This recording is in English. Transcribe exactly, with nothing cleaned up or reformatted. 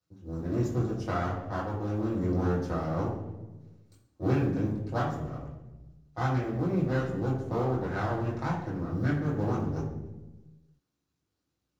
When this was a child, probably when you were a child, we didn't think twice about it. I mean, we just looked forward to Halloween. I can remember going to